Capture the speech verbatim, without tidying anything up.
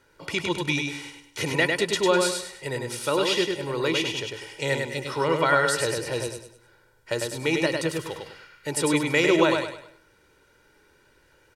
people to be connected to us and in fellowship and relationship. And, and coronavirus has, has, has made that difficult. And so we've made a way.